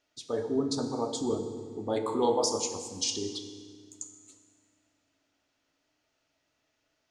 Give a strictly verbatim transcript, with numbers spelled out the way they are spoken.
ist bei hohen Temperaturen, wobei Chlorwasserstoff entsteht.